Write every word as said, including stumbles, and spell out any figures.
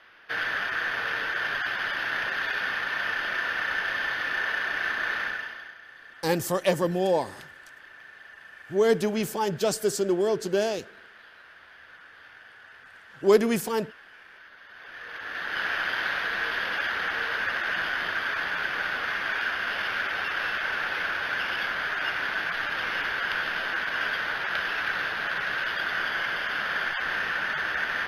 and forevermore. Where do we find justice in the world today? Where do we find